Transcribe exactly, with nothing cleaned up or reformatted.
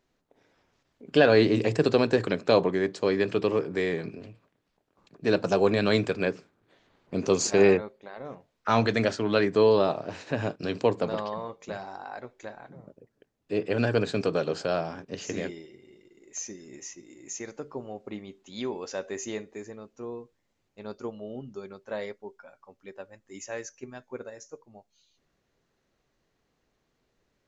Claro, ahí, ahí está totalmente desconectado, porque de hecho ahí dentro de, todo- de, de la Patagonia no hay internet. Entonces, Claro, claro. aunque tenga celular y todo, ah, no importa, porque No, claro, claro. es es una desconexión total, o sea, es genial. Sí, sí, sí, cierto como primitivo, o sea, te sientes en otro, en otro mundo, en otra época completamente. ¿Y sabes qué me acuerda esto? Como